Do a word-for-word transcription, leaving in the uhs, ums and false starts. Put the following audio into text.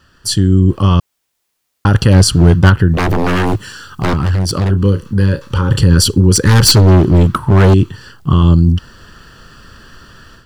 to uh, podcast with Doctor David Murray. Uh, his other book, that podcast was absolutely great. Um,